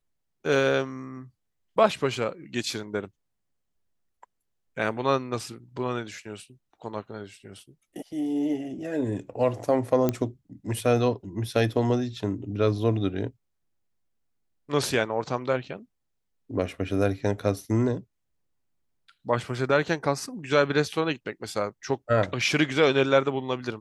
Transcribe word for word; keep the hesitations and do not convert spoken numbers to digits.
Eee, baş başa geçirin derim. Yani buna nasıl, buna ne düşünüyorsun? Bu konu hakkında ne düşünüyorsun? Ee, Yani ortam falan çok müsait, ol- müsait olmadığı için biraz zor duruyor. Nasıl yani ortam derken? Baş başa derken kastın ne? Baş başa derken kastım güzel bir restorana gitmek mesela. Çok Ha. aşırı güzel önerilerde bulunabilirim.